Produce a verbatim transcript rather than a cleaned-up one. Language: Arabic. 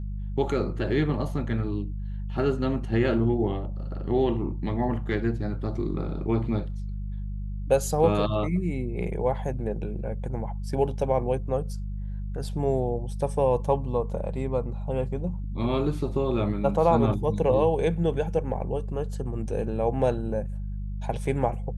هو كان تقريبا اصلا كان الحدث ده متهيأ له هو هو المجموعه من القيادات يعني بتاعت الوايت نايت. بس ف هو كان في واحد من ال... كانوا محبوسين برضه تبع الوايت نايتس، اسمه مصطفى طبلة تقريبا، حاجة كده. اه لسه طالع ده من طالع سنه من ولا فترة اه، سنتين. وابنه بيحضر مع الوايت نايتس المند... اللي هم الحالفين مع الحكم.